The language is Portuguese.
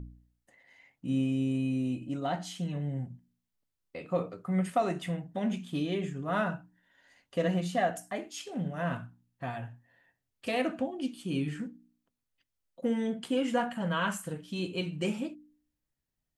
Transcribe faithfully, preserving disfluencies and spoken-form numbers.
E, e lá tinha um. é, co- Como eu te falei, tinha um pão de queijo lá que era recheado. Aí tinha um lá, cara, que era o pão de queijo com queijo da canastra que ele derretia.